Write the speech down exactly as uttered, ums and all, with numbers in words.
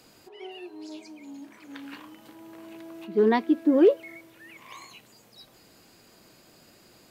জোনাকি তুই